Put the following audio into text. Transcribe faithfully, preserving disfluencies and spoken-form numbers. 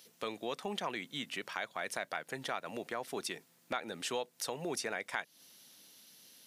本国通胀率一直徘徊在百分之二的目标附近。Magnum 说，从目前来看，